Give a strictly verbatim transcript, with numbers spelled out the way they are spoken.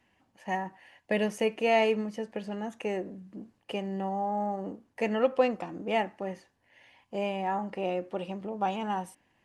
O sea, pero sé que hay muchas personas que que no que no lo pueden cambiar, pues, eh, aunque, por ejemplo, vayan a